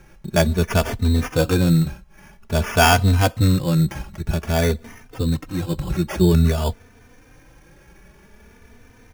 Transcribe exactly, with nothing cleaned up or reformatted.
Landwirtschaftsministerinnen das Sagen hatten und die Partei somit ihre Position ja auch